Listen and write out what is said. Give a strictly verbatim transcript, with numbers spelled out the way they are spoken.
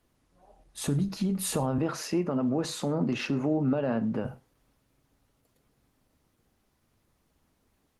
Ce liquide sera versé dans la boisson des chevaux malades.